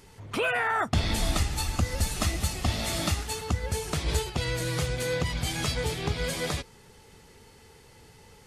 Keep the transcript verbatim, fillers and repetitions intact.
Clear!